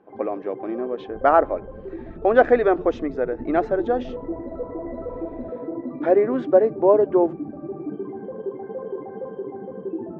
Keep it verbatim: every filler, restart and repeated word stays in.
غلام ژاپنی نباشه. به هر حال اونجا خیلی بهم خوش میگذره. اینا سر جاش. پریروز برای بار دوم